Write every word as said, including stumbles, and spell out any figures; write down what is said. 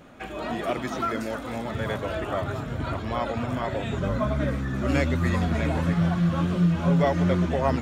di arbitre bi moo moo ma tere dox ci kaw ndax maa ko mën maa ko ëpp doole bu nekk fii nii nekk fi Toubacouta ku ko xam